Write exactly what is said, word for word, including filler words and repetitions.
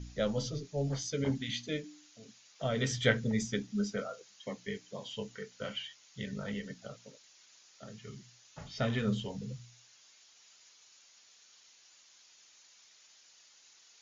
Yani masa olması sebebi de işte aile sıcaklığını hissettirmesi herhalde. Mutfakta yapılan sohbetler, yenilen yemekler falan. Bence öyle. Sence nasıl olmalı?